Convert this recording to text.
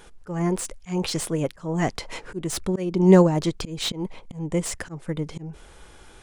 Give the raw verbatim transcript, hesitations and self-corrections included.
glanced anxiously at Colette, who displayed no agitation, and this comforted him.